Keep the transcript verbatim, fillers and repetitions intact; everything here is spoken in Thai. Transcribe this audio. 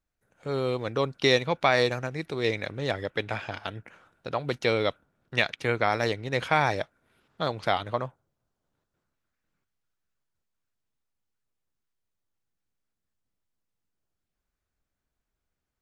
เออเหมือนโดนเกณฑ์เข้าไปทั้งทั้งที่ตัวเองเนี่ยไม่อยากจะเป็นทหารแต่ต้องไปเจอกับเนี่ยเจอกับอะไรอย่างนี้ในค่ายอ่ะน่าสงสารเขาเนาะ